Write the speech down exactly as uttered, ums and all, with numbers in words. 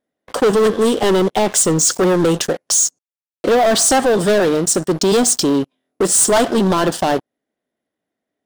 Equivalently, and an X in square matrix. There are several variants of the D S T with slightly modified